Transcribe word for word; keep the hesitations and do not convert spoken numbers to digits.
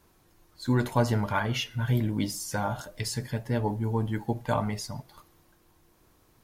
Sous le Troisième Reich, Marie-Louise Sarre est secrétaire au bureau du groupe d'Armée Centre.